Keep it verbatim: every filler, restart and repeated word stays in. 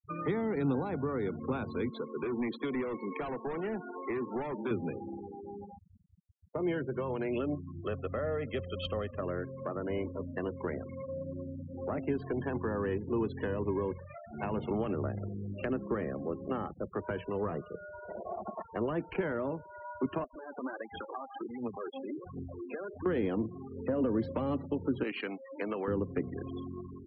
Here in the Library of Classics at the Disney Studios in California is Walt Disney. Some years ago in England lived a very gifted storyteller by the name of Kenneth Grahame. Like his contemporary Lewis Carroll, who wrote Alice in Wonderland, Kenneth Grahame was not a professional writer. And like Carroll, who taught mathematics at Oxford University, Kenneth Grahame held a responsible position in the world of figures.